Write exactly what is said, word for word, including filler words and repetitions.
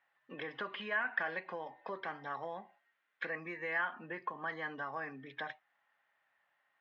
Geltokia kaleko kotan dago, trenbidea beheko mailan dagoen bitartean.